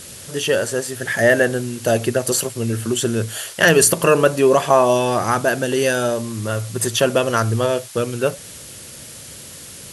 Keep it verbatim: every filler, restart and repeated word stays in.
ده شيء اساسي في الحياه، لان انت اكيد هتصرف من الفلوس اللي يعني باستقرار مادي وراحه. اعباء ماليه ما بتتشال بقى من عند دماغك، فاهم ده.